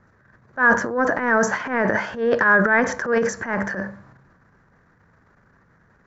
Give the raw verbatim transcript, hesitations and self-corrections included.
But what else had he a right to expect?